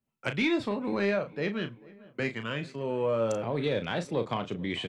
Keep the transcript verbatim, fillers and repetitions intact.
Adidas on the way up. They've been making nice little. Uh, oh yeah, nice little contribution